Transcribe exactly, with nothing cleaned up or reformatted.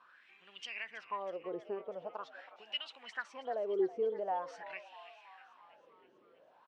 Bueno, muchas gracias por, por estar con nosotros. Cuéntenos cómo está siendo la evolución de las redes.